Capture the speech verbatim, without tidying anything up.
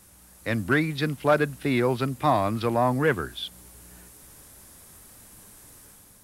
and breeds in flooded fields and ponds along rivers.